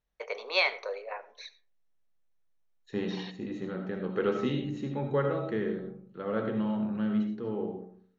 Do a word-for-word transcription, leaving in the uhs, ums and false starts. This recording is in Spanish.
entretenimiento, digamos. Sí, sí, sí lo entiendo. Pero sí, sí concuerdo que la verdad que no, no he visto.